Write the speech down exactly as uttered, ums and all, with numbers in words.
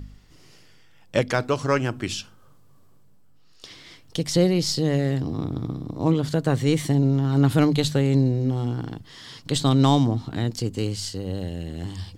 Εκατό χρόνια πίσω. Και ξέρεις, ε, όλα αυτά τα δήθεν, αναφέρομαι και, στο, και στον νόμο έτσι, της ε,